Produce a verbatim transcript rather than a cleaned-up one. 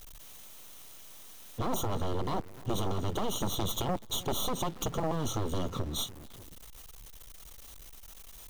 Also available is a navigation system specific to commercial vehicles.